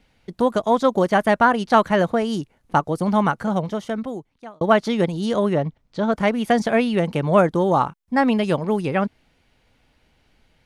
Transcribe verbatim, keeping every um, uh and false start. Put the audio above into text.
多个欧洲国家在巴黎召开了会议，法国总统马克宏就宣布要额外支援一亿欧元，折合台币三十二亿元给摩尔多瓦。难民的涌入也让